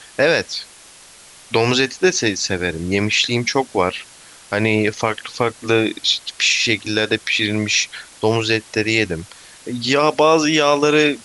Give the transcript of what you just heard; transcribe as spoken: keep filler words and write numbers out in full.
Evet. Domuz eti de se- severim. Yemişliğim çok var. Hani farklı farklı ş- şekillerde pişirilmiş domuz etleri yedim. Ya bazı yağları